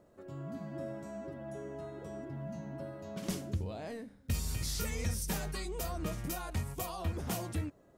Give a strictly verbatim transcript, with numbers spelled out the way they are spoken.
What? She is standing on the platform holding